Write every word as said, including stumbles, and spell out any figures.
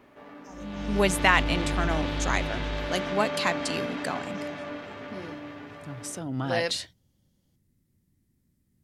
was that internal driver? Like, what kept you going? Oh, so much. Live.